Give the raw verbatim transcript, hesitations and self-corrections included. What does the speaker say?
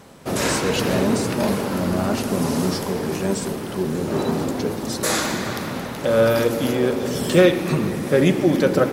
Sveštenstvo, monaštvo, muško i ženstvo, tu ne četiri stvari. I che, che riputa tra